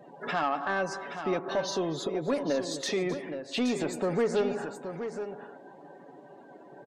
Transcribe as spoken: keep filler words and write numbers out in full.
power as the apostles witness to Jesus, the risen